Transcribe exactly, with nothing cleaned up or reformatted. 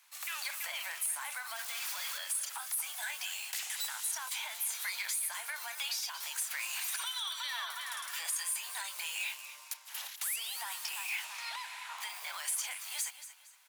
Your favorite Cyber Monday playlist on Z ninety. Non-stop hits for your Cyber Monday shopping spree. Come on now. This is Z ninety. Z ninety. The newest hit music.